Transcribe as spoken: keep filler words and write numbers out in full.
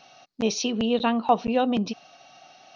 Nes i wir anghofio mynd i...